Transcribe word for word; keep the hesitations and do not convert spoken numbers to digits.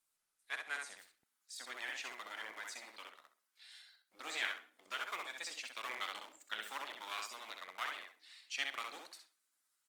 Это Натив. Сегодня вечером поговорим об ай ти не только. Друзья, в далеком две тысячи втором году в Калифорнии была основана компания, чей продукт